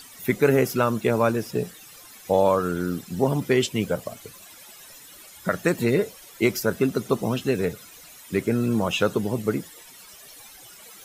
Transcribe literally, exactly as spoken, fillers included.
फ़िक्र है इस्लाम के हवाले से, और वो हम पेश नहीं कर पाते। करते थे, एक सर्किल तक तो पहुँच ले रहे, लेकिन माशरा तो बहुत बड़ी